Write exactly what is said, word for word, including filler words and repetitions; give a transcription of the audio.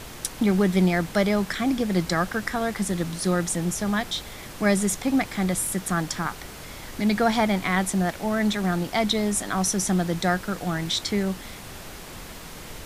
your wood veneer, but it'll kind of give it a darker color because it absorbs in so much, whereas this pigment kind of sits on top. I'm going to go ahead and add some of that orange around the edges and also some of the darker orange too.